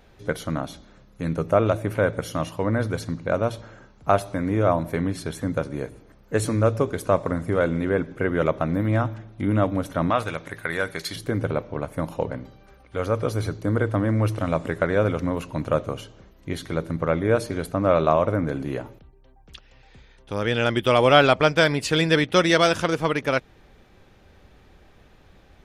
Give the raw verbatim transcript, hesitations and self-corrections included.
personas y en total la cifra de personas jóvenes desempleadas ha ascendido a once mil seiscientos diez. Es un dato que está por encima del nivel previo a la pandemia y una muestra más de la precariedad que existe entre la población joven. Los datos de septiembre también muestran la precariedad de los nuevos contratos, y es que la temporalidad sigue estando a la orden del día. Todavía en el ámbito laboral, la planta de Michelin de Vitoria va a dejar de fabricar